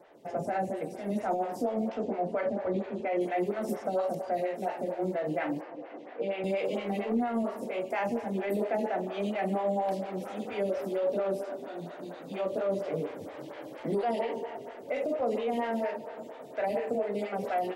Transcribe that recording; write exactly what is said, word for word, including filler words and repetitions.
las pasadas elecciones avanzó mucho como fuerza política y en algunos estados hasta es la segunda, digamos. Eh, en algunos eh, casos a nivel local también ganó municipios y otros, y, y otros eh, lugares. Esto podría traer problemas para